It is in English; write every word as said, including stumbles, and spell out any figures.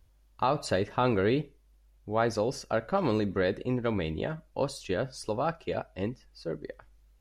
Outside Hungary, weasels are commonly bred in Romania, Austria, Slovakia and Serbia.